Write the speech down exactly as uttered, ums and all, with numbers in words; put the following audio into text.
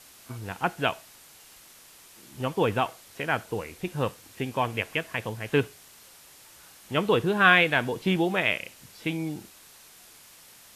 là Ất Dậu. Nhóm tuổi Dậu sẽ là tuổi thích hợp sinh con đẹp nhất hai không hai tư. Nhóm tuổi thứ hai là bộ chi bố mẹ sinh